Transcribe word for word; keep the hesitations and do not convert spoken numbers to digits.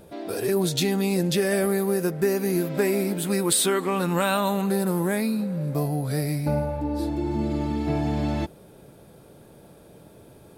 But it was Jimmy and Jerry with a bevy of babes. We were circling round in a rainbow haze.